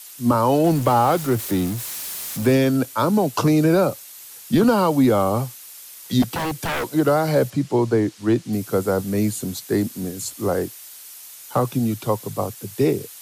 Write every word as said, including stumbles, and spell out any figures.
my own biography, then I'm going to clean it up. You know how we are. You can't talk. You know, I had people, they written me because I've made some statements like, how can you talk about the dead?